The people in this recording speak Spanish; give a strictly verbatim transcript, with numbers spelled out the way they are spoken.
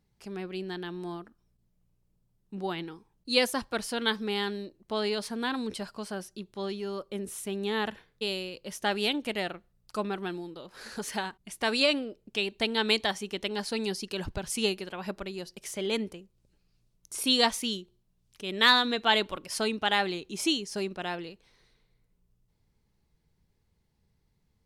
que me brindan amor bueno. Y esas personas me han podido sanar muchas cosas y podido enseñar que está bien querer comerme el mundo. O sea, está bien que tenga metas y que tenga sueños y que los persiga y que trabaje por ellos. Excelente. Siga así. Que nada me pare porque soy imparable. Y sí, soy imparable.